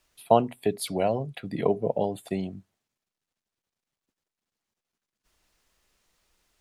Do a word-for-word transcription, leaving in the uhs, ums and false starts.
The font fits well to the overall theme.